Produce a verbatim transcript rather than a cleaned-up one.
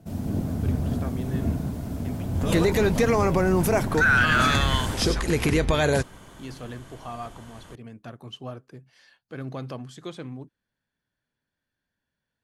Que el día que lo entierro lo van a poner en un frasco. Claro. Yo le quería pagar a... Y eso le empujaba como a experimentar con su arte. Pero en cuanto a músicos, en